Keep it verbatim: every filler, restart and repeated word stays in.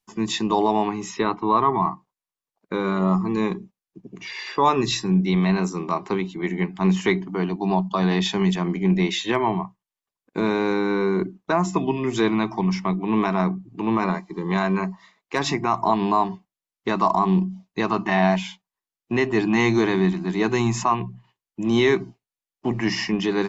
içinde olamama hissiyatı var ama e, hani şu an için diyeyim en azından. Tabii ki bir gün hani sürekli böyle bu moddayla yaşamayacağım. Bir gün değişeceğim ama e, ben aslında bunun üzerine konuşmak, bunu merak bunu merak ediyorum. Yani gerçekten anlam ya da an ya da değer nedir, neye göre verilir ya da insan niye bu düşüncelere